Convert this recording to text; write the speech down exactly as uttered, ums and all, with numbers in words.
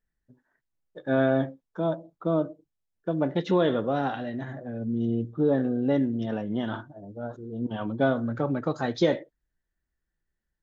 เออก็ก็ก็มันก็ช่วยแบบว่าอะไรนะเออมีเพื่อนเล่นมีอะไรเงี้ยเนาะเออก็เลี้ยงแมวมันก็มันก็มันก็คลายเครียด